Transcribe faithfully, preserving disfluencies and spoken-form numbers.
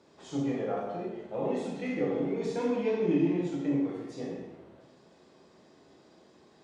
su generatori, a oni su trivialni, oni imaju samo jednu jedinicu u tim koeficijentima.